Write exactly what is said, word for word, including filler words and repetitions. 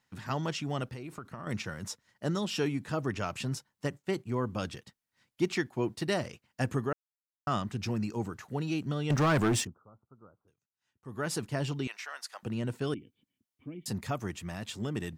how much you want to pay for car insurance, and they'll show you coverage options that fit your budget. Get your quote today at Progressive dot com to join the over twenty-eight million drivers who trust Progressive. Progressive Casualty Insurance Company and Affiliates. Price and coverage match limited